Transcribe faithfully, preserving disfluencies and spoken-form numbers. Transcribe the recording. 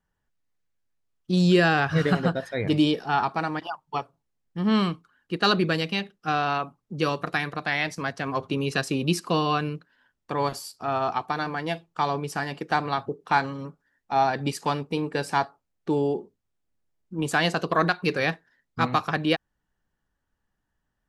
Iya, Hanya dengan dekat saya. jadi uh, apa namanya buat Mhm. kita lebih banyaknya uh, jawab pertanyaan-pertanyaan semacam optimisasi diskon, terus uh, apa namanya kalau misalnya kita melakukan uh, discounting ke satu misalnya satu produk gitu ya, Hmm. apakah dia